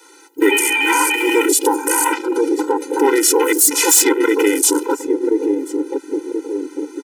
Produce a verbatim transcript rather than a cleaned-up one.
It's nadie le responde. Por eso exija siempre que insulta siempre que insulta.